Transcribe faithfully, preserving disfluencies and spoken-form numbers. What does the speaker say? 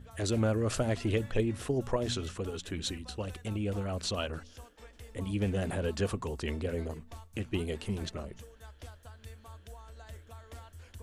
As a matter of fact, he had paid full prices for those two seats, like any other outsider, and even then had a difficulty in getting them, it being a King's night.